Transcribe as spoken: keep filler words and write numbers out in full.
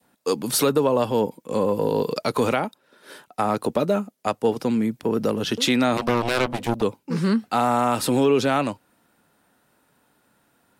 sledovala ho uh, ako hra a ako pada a potom mi povedala, že či náhodou nerobí judo. Uh-huh. A som hovoril, že áno.